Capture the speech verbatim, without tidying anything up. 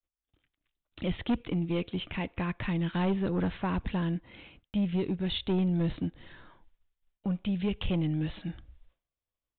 Es gibt in Wirklichkeit gar keine Reise oder Fahrplan, die wir überstehen müssen und die wir kennen müssen.